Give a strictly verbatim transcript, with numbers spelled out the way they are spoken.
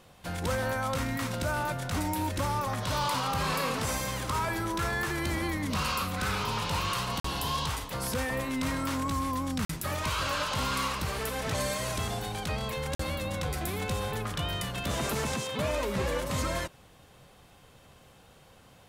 Well, he's that cool Valentine. Are you ready? Say you. Oh, yeah, say.